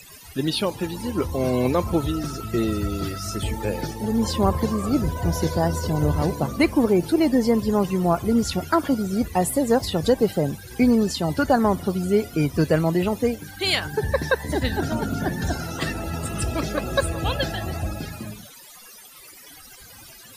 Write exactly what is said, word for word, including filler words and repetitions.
L'émission Imprévisible, on improvise et c'est super. L'émission Imprévisible, on ne sait pas si on l'aura ou pas. Découvrez tous les deuxièmes dimanches du mois l'émission Imprévisible à seize heures sur Jet F M. Une émission totalement improvisée et totalement déjantée. Rien. Ça fait du temps.